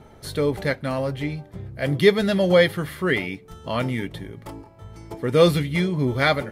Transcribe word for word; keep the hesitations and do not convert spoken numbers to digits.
stove technology and given them away for free on YouTube. For those of you who haven't